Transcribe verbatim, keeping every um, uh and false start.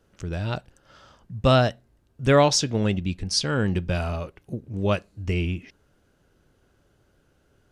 for that. But they're also going to be concerned about what they